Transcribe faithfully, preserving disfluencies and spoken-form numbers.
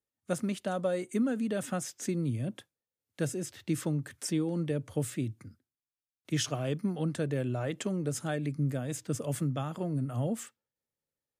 Was mich dabei immer wieder fasziniert, das ist die Funktion der Propheten. Die schreiben unter der Leitung des Heiligen Geistes Offenbarungen auf,